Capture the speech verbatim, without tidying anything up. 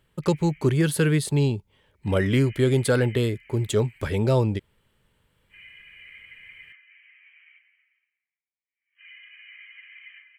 పాతకాలపు కొరియర్ సర్వీస్ని మళ్ళీ ఉపయోగించాలంటే కొంచెం భయంగా ఉంది.